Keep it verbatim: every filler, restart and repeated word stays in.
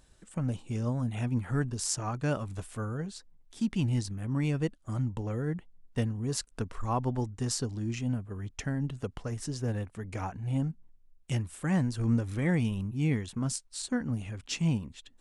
from the hill and having heard the saga of the furs, keeping his memory of it unblurred, then risked the probable disillusion of a return to the places that had forgotten him, and friends whom the varying years must certainly have changed,